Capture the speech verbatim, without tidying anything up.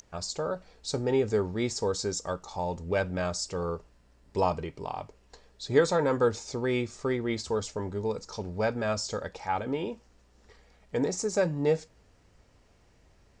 master. So many of their resources are called Webmaster blobbity blob. So here's our number three free resource from Google. It's called Webmaster Academy. And this is a nifty